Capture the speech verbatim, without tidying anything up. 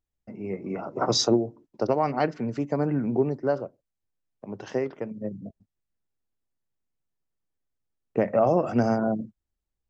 ي- ي- يحصلوه. انت طبعا عارف ان في كمان الجون اتلغى. انت متخيل؟ كان كان- اه انا